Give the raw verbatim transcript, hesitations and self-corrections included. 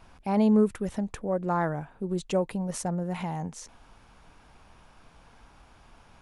Annie moved with him toward Lyra, who was joking with some of the hands.